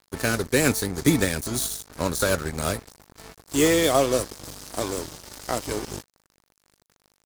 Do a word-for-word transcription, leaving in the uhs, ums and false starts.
the kind of dancing that he dances on a Saturday night. Yeah, I love it. I love it. I sure do.